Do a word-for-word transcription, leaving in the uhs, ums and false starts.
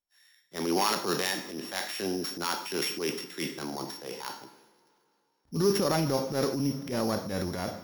And we want to prevent infections, not just wait to treat them once they happen. Menurut seorang dokter unit gawat darurat,